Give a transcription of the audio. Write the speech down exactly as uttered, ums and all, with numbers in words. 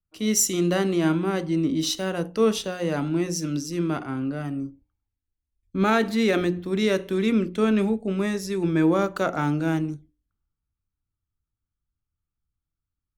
Kisi ndani ya maji ni ishara tosha ya mwezi mzima angani. Maji yametulia tuli mtoni huku mwezi umewaka angani.